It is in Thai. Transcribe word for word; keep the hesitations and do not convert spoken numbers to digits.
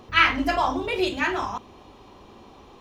อ่ะมึงจะบอกมึงไม่ผิดงั้นหรอ